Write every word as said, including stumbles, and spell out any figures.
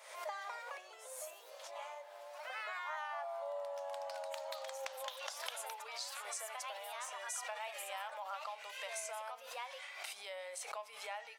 Oui, je trouvais ça une expérience super agréable. On rencontre d'autres personnes. C'est convivial. Puis euh, c'est convivial.